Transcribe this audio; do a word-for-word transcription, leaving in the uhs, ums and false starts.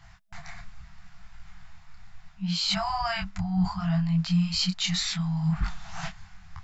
веселые похороны десять часов.